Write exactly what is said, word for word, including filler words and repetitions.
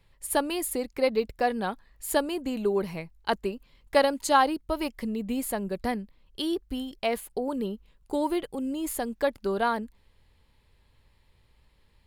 ਸਮੇਂ ਸਿਰ ਕ੍ਰੈਡਿਟ ਕਰਨਾ ਸਮੇਂ ਦੀ ਲੋੜ ਹੈ ਅਤੇ ਕਰਮਚਾਰੀ ਭਵਿੱਖ ਨਿਧੀ ਸੰਗਠਨ ਈ ਪੀ ਐੱਫ਼ ਓ ਨੇ ਕੋਵਿਡ ਉੱਨੀ ਸੰਕਟ ਦੌਰਾਨ